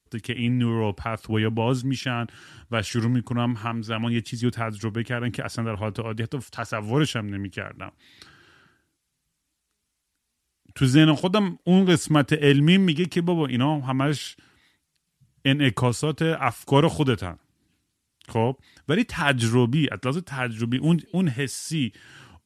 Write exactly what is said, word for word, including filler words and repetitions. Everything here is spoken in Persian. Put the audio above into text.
که این نورو پثوی باز میشن و شروع میکنم همزمان یه چیزی رو تجربه کردن که اصلا در حالت عادی حتی تصورش هم نمیکردم. تو ذهن خودم اون قسمت علمی میگه که بابا اینا همش انعکاسات افکار خودتن، خب ولی تجربی، اطلاع تجربی، اون اون حسی،